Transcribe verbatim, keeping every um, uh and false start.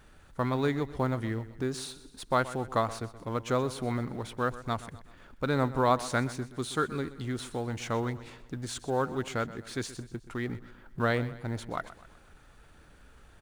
From a legal point of view, this spiteful gossip of a jealous woman was worth nothing, but in a broad sense it was certainly useful in showing the discord which had existed between Rain and his wife.